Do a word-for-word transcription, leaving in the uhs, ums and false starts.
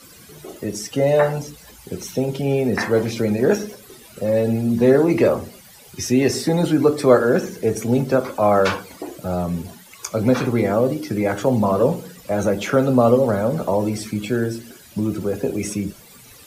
It scans, it's thinking, it's registering the Earth, and there we go. You see, as soon as we look to our Earth, it's linked up our um, augmented reality to the actual model. As I turn the model around, all these features moved with it. We see